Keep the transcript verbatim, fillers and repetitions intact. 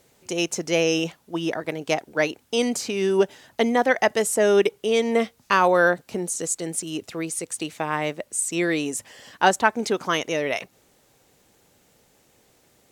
Day today, we are going to get right into another episode in our Consistency three sixty-five series. I was talking to a client the other day.